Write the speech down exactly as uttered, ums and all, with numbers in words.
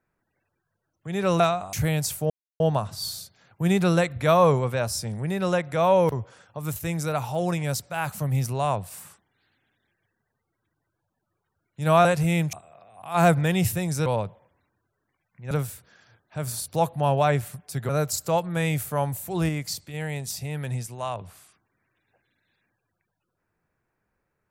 We need to let transform us. We need to let go of our sin. We need to let go of the things that are holding us back from His love. You know, I let Him, I have many things that God, you know, have, have blocked my way to God, that stopped me from fully experiencing Him and His love.